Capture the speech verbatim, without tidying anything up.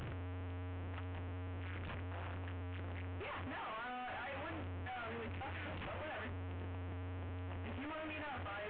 Yeah, no, uh, I wouldn't uh, really talk to them, but whatever. If you want to meet up, I